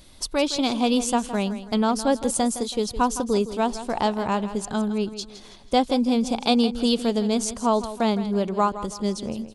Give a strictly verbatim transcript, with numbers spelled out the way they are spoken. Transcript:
Desperation at Hetty's suffering, and also at the sense that she was possibly thrust forever out of his own reach, deafened him to any plea for the miscalled friend who had wrought this misery.